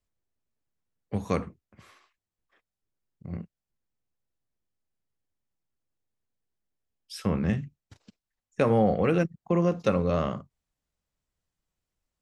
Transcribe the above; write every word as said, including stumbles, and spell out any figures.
わかる。うん。そうね。しかも、俺が寝っ転がったのが、